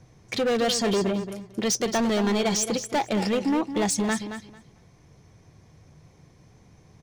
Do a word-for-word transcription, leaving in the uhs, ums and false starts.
Escribe verso libre, respetando de manera estricta el ritmo, las imágenes.